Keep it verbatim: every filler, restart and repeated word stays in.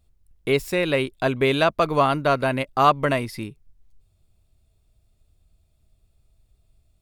ਏਸੇ ਲਈ ਅਲਬੇਲਾ ਭਗਵਾਨ ਦਾਦਾ ਨੇ ਆਪ ਬਣਾਈ ਸੀ.